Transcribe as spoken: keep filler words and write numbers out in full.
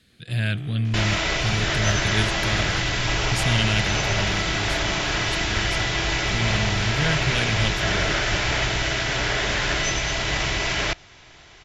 Add when the market is better. Hassan and I got called out last week. Very polite and helpful.